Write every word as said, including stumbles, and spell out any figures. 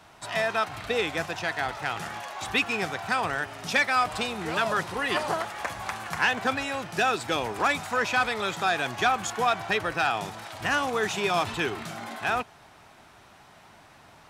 Add up big at the checkout counter. Speaking of the counter, check out team number three. And Camille does go right for a shopping list item, Job Squad paper towels. Now where's she off to? Now